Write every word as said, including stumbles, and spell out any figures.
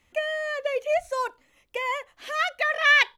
แกในที่สุดแกห้ากะรัต